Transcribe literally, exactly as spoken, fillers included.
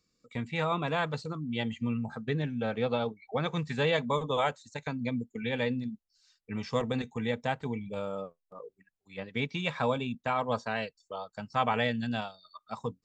كان فيها اه ملاعب، بس انا يعني مش من محبين الرياضه قوي. وانا كنت زيك برضه قاعد في سكن جنب الكليه، لان المشوار بين الكليه بتاعتي وال يعني بيتي حوالي بتاع اربع ساعات، فكان صعب عليا ان انا اخد